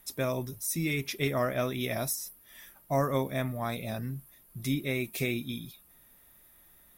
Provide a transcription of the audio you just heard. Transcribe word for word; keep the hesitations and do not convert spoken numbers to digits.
spelled C H A R L E S R O M Y N D A K E.